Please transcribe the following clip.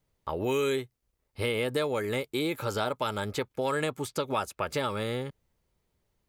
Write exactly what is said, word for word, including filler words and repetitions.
आवय, हें येदें व्हडलें एक हजार पानांचें पोरणें पुस्तक वाचपाचें हावें?